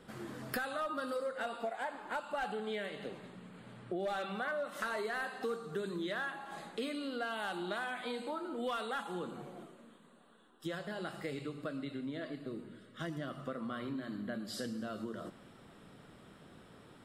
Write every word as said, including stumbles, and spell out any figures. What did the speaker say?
Kalau menurut Al-Quran, apa dunia itu? Wa mal hayatud dunya illa la'ibun wa lahun. Tiadalah kehidupan di dunia itu hanya permainan dan senda gurau.